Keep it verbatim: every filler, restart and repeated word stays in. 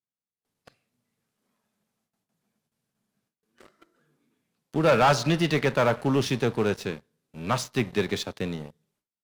পুরা রাজনীতিটাকে তারা কুলুষিত করেছে নাস্তিকদেরকে সাথে নিয়ে।